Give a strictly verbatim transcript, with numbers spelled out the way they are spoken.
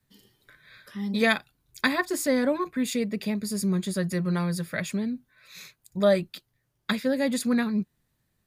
kind of. Yeah, I have to say I don't appreciate the campus as much as I did when I was a freshman. Like, I feel like I just went out and